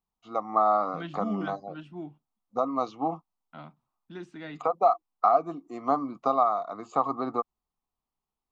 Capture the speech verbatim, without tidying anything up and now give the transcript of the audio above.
لما كان مشبوه مشبوه ده المشبوه. اه لسه جاي. تصدق عادل امام طلع، انا لسه واخد بالي دلوقتي.